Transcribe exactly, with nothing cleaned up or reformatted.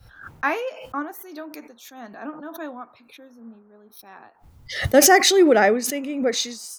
I honestly don't get the trend. I don't know if I want pictures of me really fat. That's actually what I was thinking, but she's